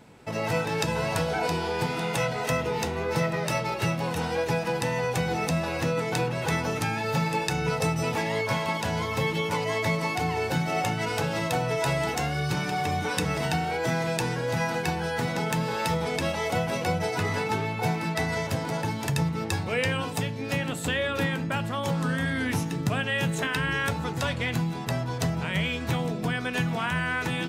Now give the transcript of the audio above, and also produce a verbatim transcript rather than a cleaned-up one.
I ain't no women and wine